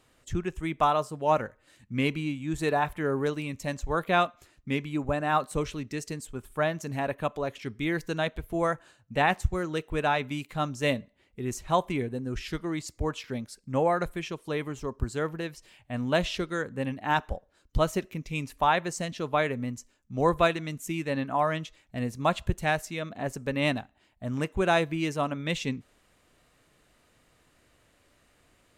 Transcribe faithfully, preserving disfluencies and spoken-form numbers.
two to three bottles of water. Maybe you use it after a really intense workout. Maybe you went out socially distanced with friends and had a couple extra beers the night before. That's where Liquid I V comes in. It is healthier than those sugary sports drinks, no artificial flavors or preservatives, and less sugar than an apple. Plus, it contains five essential vitamins, more vitamin C than an orange, and as much potassium as a banana. And Liquid I V is on a mission